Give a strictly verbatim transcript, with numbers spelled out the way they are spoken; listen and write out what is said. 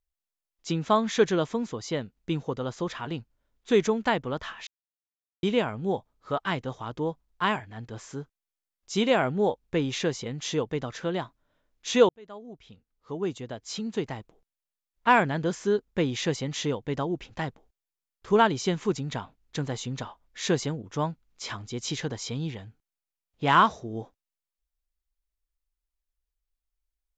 警方设置了封锁线，并获得了搜查令，最终逮捕了塔什、吉列尔莫和爱德华多·埃尔南德斯。吉列尔莫被以涉嫌持有被盗车辆、持有被盗物品和味觉的轻罪逮捕，埃尔南德斯被以涉嫌持有被盗物品逮捕。图拉里县副警长正在寻找涉嫌武装抢劫汽车的嫌疑人。雅虎。